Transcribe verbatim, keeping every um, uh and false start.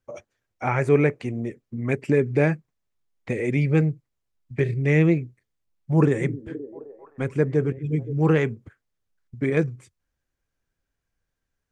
عايز اقول لك ان ماتلاب ده تقريبا برنامج مرعب. ماتلاب ده برنامج مرعب بجد.